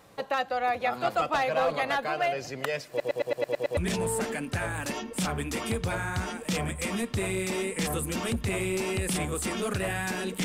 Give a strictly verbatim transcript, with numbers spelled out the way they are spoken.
Τώρα, γι' αυτό το πάω εγώ, για να δούμε. Ponemos a cantar, saben de qué va. M N T es dos mil veinte, sigo siendo real.